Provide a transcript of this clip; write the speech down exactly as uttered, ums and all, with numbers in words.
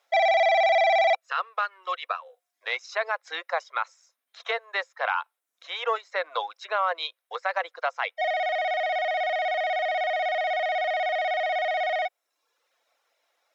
さんばん乗り場を列車が通過します。危険ですから黄色い線の内側にお下がりください。